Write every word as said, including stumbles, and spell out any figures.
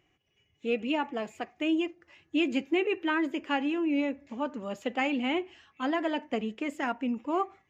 ये भी आप लगा सकते हैं। ये ये जितने भी प्लांट्स दिखा रही हूँ ये बहुत वर्सेटाइल हैं, अलग अलग तरीके से आप इनको